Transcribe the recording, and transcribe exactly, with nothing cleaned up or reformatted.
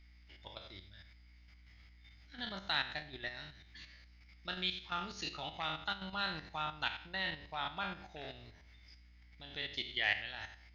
ปกติไหมนั่นมันต่างกันอยู่แล้วมันมีความรู้สึกของความตั้งมั่นความหนักแน่นความมั่นคงมันเป็นจิตใหญ่ไหมล่ะ